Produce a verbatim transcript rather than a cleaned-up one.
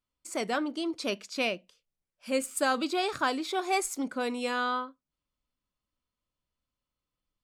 صدا میگیم چک چک. حسابی جای خالیشو حس میکنی یا؟